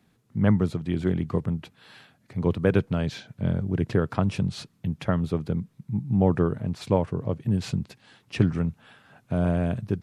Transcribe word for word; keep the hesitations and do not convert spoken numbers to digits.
members of the Israeli government can go to bed at night uh, with a clear conscience in terms of the murder and slaughter of innocent children. Uh, that